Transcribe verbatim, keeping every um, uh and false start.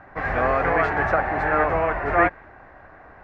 No, the vision attackers now.